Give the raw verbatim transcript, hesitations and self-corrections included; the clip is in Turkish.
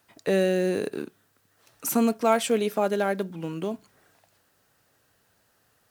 Ee, sanıklar şöyle ifadelerde bulundu.